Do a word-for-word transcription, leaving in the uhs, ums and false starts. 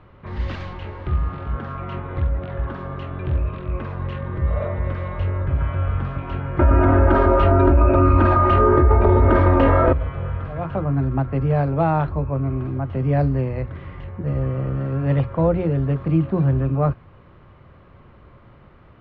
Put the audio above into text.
Trabaja con el material bajo, con el material de, de, de, de la escoria y del detritus del lenguaje.